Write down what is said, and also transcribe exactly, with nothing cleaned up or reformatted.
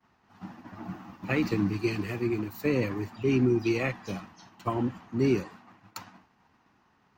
Peyton began having an affair with B-movie actor Tom Neal.